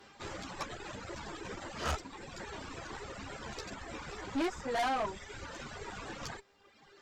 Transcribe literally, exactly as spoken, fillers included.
You slow.